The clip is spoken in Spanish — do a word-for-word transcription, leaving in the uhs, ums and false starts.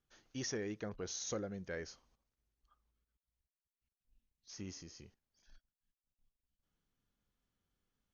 y se dedican pues solamente a eso. Sí, sí, sí.